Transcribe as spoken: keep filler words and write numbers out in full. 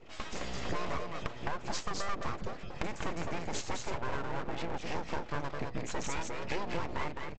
Dit van die dingen stukken, waar we zien ons heel veel kan op de pizza zijn, heel mooi bij.